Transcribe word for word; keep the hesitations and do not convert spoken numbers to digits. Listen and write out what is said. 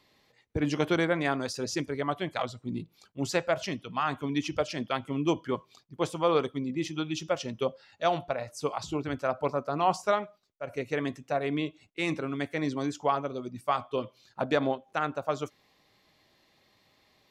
per il giocatore iraniano essere sempre chiamato in causa, quindi un sei per cento, ma anche un dieci per cento, anche un doppio di questo valore, quindi dieci dodici per cento, è un prezzo assolutamente alla portata nostra, perché chiaramente Taremi entra in un meccanismo di squadra dove di fatto abbiamo tanta fase